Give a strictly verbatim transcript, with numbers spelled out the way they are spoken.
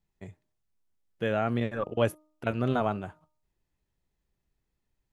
¿Te daba miedo? O estando en la banda.